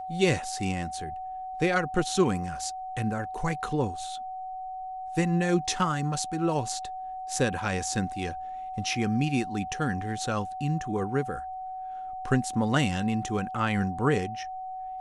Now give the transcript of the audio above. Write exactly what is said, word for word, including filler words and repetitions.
"Yes," he answered. "They are pursuing us, and are quite close." "Then no time must be lost," said Hyacinthia, and she immediately turned herself into a river, Prince Milan into an iron bridge,